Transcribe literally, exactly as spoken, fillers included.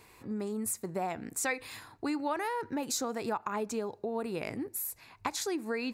means for them. So we want to make sure that your ideal audience actually reads